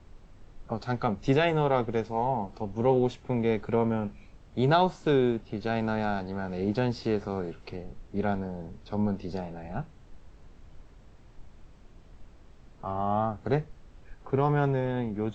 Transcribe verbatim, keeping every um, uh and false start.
어, 잠깐, 디자이너라 그래서 더 물어보고 싶은 게 그러면 인하우스 디자이너야 아니면 에이전시에서 이렇게 일하는 전문 디자이너야? 아, 그래? 그러면은 요즘